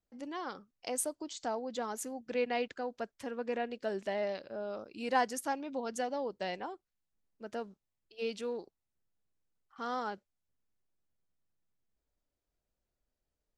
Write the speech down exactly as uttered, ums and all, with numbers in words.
ना, ऐसा कुछ था वो, जहाँ से वो ग्रेनाइट का वो पत्थर वगैरह निकलता है। अ, ये राजस्थान में बहुत ज्यादा होता है ना, मतलब ये जो। हाँ